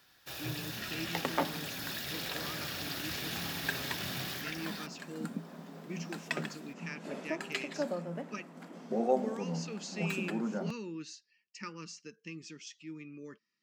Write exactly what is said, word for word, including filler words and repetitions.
Many of us hold mutual funds that we've had for decades. But we're also seeing flows tell us that things are skewing more